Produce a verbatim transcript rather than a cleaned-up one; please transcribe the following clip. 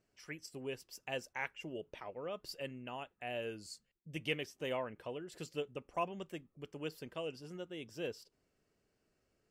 treats the wisps as actual power-ups and not as the gimmicks they are in colors. Because the, the problem with the with the wisps in colors isn't that they exist.